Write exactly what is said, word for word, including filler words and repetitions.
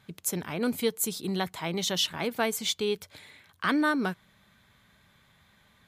siebzehnhunderteinundvierzig in lateinischer Schreibweise steht: Anna